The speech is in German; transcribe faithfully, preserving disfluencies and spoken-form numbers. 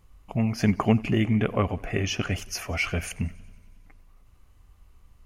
Sind grundlegende europäische Rechtsvorschriften.